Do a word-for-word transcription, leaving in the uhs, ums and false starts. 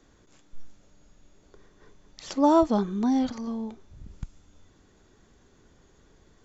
слава мэрлоу